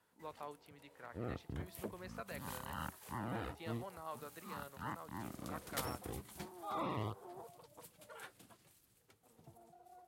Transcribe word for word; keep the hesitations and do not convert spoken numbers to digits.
lotar o time de craque, né? A gente viu isso no começo da década, né? Tinha Ronaldo, Adriano, Ronaldinho, Kaká.